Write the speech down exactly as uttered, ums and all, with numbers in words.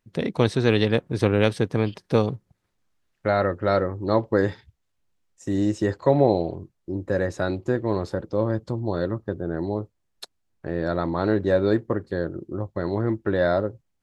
Sí, con eso se resuelve, resolvería absolutamente todo. Claro, claro. No, pues sí, sí es como interesante conocer todos estos modelos que tenemos eh, a la mano el día de hoy porque los podemos emplear